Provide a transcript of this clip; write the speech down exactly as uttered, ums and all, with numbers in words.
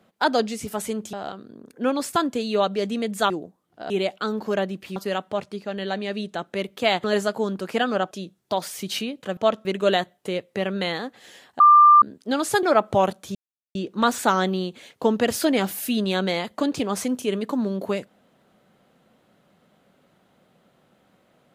ad oggi si fa sentire, uh, nonostante io abbia dimezzato più, uh, dire ancora di più i rapporti che ho nella mia vita, perché mi sono resa conto che erano rapporti tossici, tra virgolette, per me, uh, nonostante erano rapporti ma sani, con persone affini a me, continuo a sentirmi comunque